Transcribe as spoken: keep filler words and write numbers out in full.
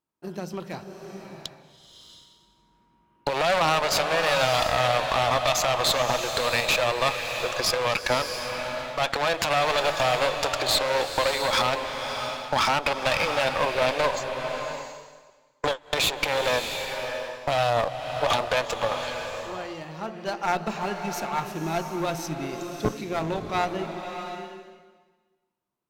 intaas markaa wallahi waxaaba samaynaynaa hadda saaba soo hadli doona insha allah dadka soo warkaan laakiin waa in talaabo laga qaado dadka soo qoray waxaan waxaan rabnaa inaan ogaano meesha ka heleen waxaan beenta badan waayahay hadda aabba xaaladiisa caafimaad waa sidee turkiga loo qaaday